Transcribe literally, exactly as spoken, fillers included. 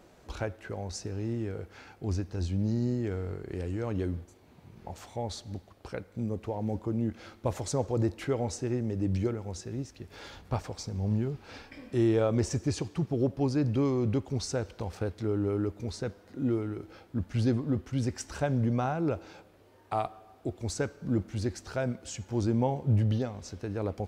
près de tueurs en série euh, aux États-Unis euh, et ailleurs. Il y a eu en France beaucoup de prêtres notoirement connus, pas forcément pour des tueurs en série, mais des violeurs en série, ce qui n'est pas forcément mieux. Et, euh, mais c'était surtout pour opposer deux, deux concepts, en fait. Le, le, le concept le, le, le, plus, le plus extrême du mal à, au concept le plus extrême, supposément, du bien, c'est-à-dire la